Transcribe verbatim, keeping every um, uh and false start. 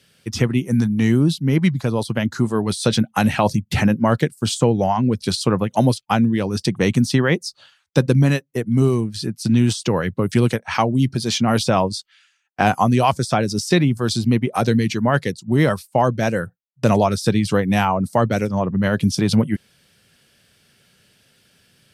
activity in the news, maybe because also Vancouver was such an unhealthy tenant market for so long with just sort of like almost unrealistic vacancy rates that the minute it moves, it's a news story. But if you look at how we position ourselves uh, on the office side as a city versus maybe other major markets, we are far better than a lot of cities right now and far better than a lot of American cities. And what you